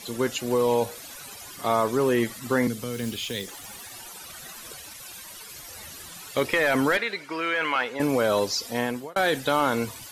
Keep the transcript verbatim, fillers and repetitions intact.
which will uh, really bring the boat into shape. Okay, I'm ready to glue in my inwales, and what I've done